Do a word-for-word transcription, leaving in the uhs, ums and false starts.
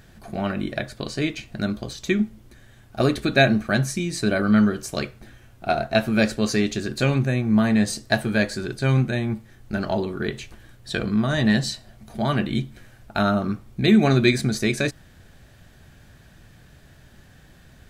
quantity x plus h, and then plus two. I like to put that in parentheses so that I remember it's like uh, f of x plus h is its own thing, minus f of x is its own thing, and then all over h. So minus quantity. Um, maybe one of the biggest mistakes I